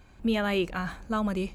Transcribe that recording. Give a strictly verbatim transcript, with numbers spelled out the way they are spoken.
มีอะไรอีกอะเล่ามาดิ